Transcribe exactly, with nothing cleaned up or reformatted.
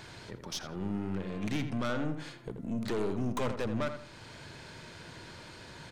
eh, pues a un eh, Deepman eh, de un corte más